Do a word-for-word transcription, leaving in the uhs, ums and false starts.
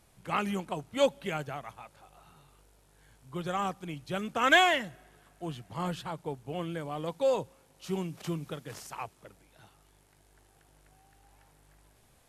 गालियों का उपयोग किया जा रहा था। गुजरातनी जनता ने उस भाषा को बोलने वालों को चुन चुन करके साफ कर दिया।